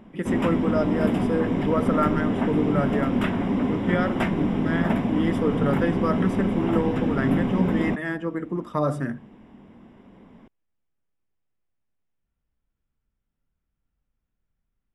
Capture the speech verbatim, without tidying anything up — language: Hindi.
किसी को बुला लिया, जिसे दुआ सलाम है उसको भी बुला लिया। क्योंकि यार मैं यही सोच रहा था इस बार ना सिर्फ उन लोगों को बुलाएंगे जो मेन हैं, जो बिल्कुल ख़ास हैं।